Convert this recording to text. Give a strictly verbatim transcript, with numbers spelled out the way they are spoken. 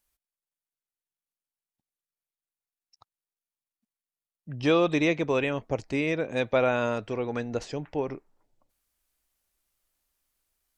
Yo diría que podríamos partir eh, para tu recomendación por